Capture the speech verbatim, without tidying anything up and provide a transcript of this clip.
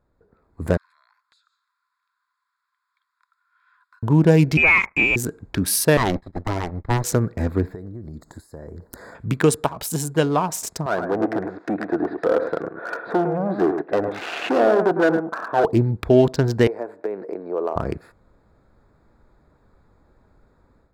than a good idea is to say to the dying person everything you need to say, because perhaps this is the last time when you can speak to this person. So use it and share with them how important they have been in your life.